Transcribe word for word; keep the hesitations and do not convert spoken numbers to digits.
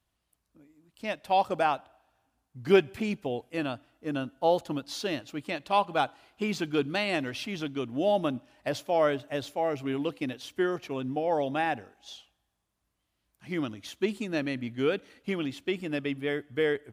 We can't talk about good people in a in an ultimate sense. We can't talk about he's a good man or she's a good woman as far as, as far as we're looking at spiritual and moral matters. Humanly speaking, they may be good. Humanly speaking, they may be very, very,